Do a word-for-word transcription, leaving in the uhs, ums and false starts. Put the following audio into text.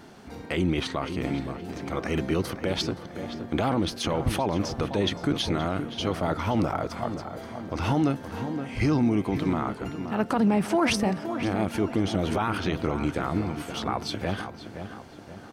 Eén misslagje en het kan het hele beeld verpesten. En daarom is het zo opvallend dat deze kunstenaar zo vaak handen uithakt. Want handen, heel moeilijk om te maken. Ja, dat kan ik mij voorstellen. Ja, veel kunstenaars wagen zich er ook niet aan of slaten ze weg.